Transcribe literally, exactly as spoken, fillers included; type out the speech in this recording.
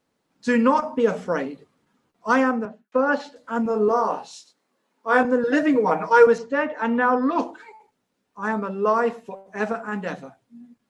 Do not be afraid. I am the first and the last. I am the living one. I was dead, and now look, I am alive forever and ever.